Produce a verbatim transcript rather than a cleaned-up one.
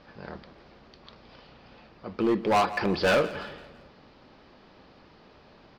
There. A blue block comes out.